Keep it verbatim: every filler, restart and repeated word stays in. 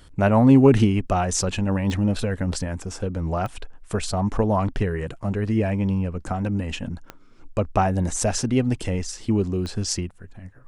Not only would he, by such an arrangement of circumstances, have been left for some prolonged period under the agony of a condemnation, but by the necessity of the case he would lose his seat for Tancred.